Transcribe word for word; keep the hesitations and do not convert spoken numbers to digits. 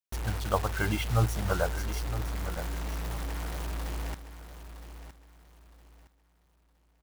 instead of a traditional single axis. Traditional single axis.